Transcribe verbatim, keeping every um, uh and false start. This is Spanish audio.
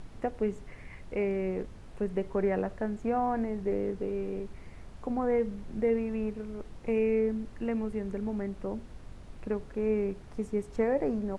pues, eh, pues de corear las canciones, de, de como de, de vivir eh, la emoción del momento. Creo que, que sí es chévere y no